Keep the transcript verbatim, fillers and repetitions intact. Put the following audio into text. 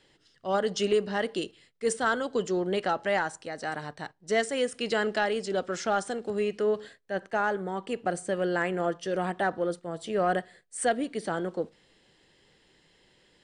और जिले भर के किसानों को जोड़ने का प्रयास किया जा रहा था। जैसे ही इसकी जानकारी जिला प्रशासन को हुई तो तत्काल मौके पर सिविल लाइन और चौराहा पुलिस पहुंची और सभी किसानों को